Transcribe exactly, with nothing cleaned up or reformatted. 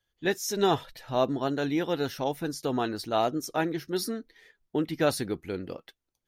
Letzte Nacht haben Randalierer das Schaufenster meines Ladens eingeschmissen und die Kasse geplündert.